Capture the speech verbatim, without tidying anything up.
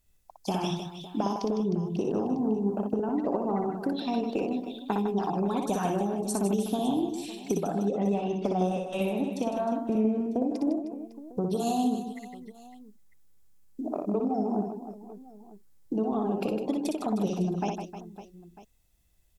Trời, ba tôi kiểu ba tôi lớn tuổi rồi mà cứ hay kiểu ăn nhậu quá trời luôn, xong rồi đi khám thì bệnh dạ dày tè lè hết trơn. Ừ, uống thuốc rồi gan. Ờ, đúng rồi, đúng rồi, kiểu tính chất công việc mình phải